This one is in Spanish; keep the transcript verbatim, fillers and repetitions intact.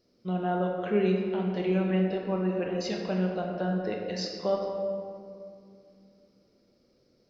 nombrado Creed anteriormente por diferencias con el cantante Scott